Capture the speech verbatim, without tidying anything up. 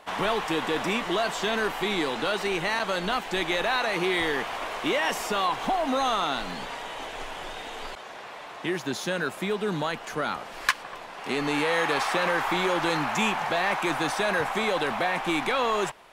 Belted to deep left center field. Does he have enough to get out of here? Yes, a home run. Here's the center fielder, Mike Trout. In the air to center field and deep back is the center fielder. Back he goes.